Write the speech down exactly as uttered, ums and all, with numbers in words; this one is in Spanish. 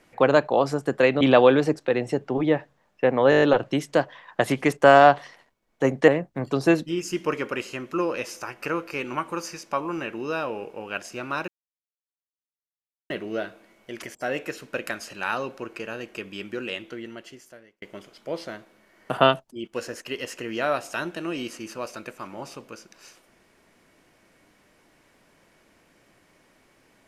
recuerda cosas, te trae y la vuelves experiencia tuya, o sea, no del artista. Así que está, está interesante. Entonces, sí, sí, porque por ejemplo está, creo que, no me acuerdo si es Pablo Neruda o, o García Márquez. Neruda, el que está de que súper cancelado porque era de que bien violento, bien machista, de que con su esposa. Ajá. Y pues escri- escribía bastante, ¿no? Y se hizo bastante famoso, pues.